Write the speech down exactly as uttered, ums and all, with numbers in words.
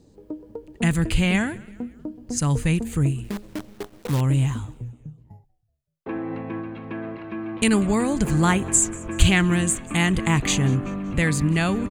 Evercare, sulfate-free. L'Oreal. In a world of lights, cameras, and action, there's no